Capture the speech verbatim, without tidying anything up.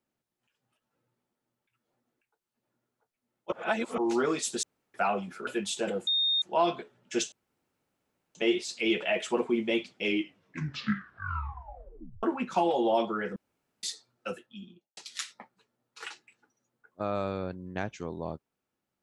I have a really specific value for it. Instead of log just base a of x, what if we make a what do we call a logarithm of e? Uh, natural log.